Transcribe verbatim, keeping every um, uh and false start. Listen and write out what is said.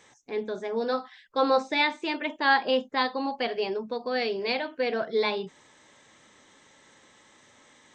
Entonces uno, como sea, siempre está, está como perdiendo un poco de dinero, pero la